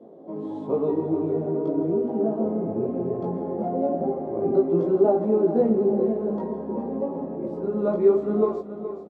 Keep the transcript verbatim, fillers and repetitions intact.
Solo mía, mía, mía, cuando tus labios de niña, mis labios los